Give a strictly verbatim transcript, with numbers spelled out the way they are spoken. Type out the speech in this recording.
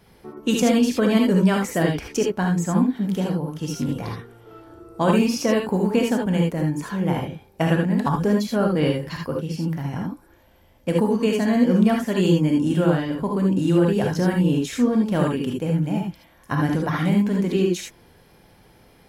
이천이십오 년 음력설 특집방송 함께하고 계십니다. 어린 시절 고국에서 보냈던 설날, 여러분은 어떤 추억을 갖고 계신가요? 네, 고국에서는 음력설이 있는 일월 혹은 이월이 여전히 추운 겨울이기 때문에 아마도 많은 분들이